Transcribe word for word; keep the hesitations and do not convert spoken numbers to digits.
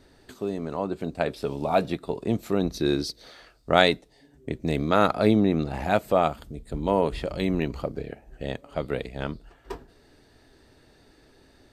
and all different types of logical inferences, right?